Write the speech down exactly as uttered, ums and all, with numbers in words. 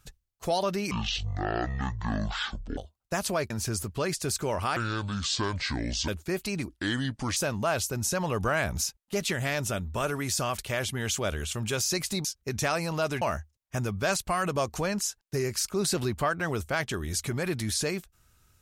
Quality is non-negotiable. That's why Quince is the place to score high-end essentials at fifty to eighty percent less than similar brands. Get your hands on buttery soft cashmere sweaters from just sixty dollars, Italian leather more. And the best part about Quince, they exclusively partner with factories committed to safe,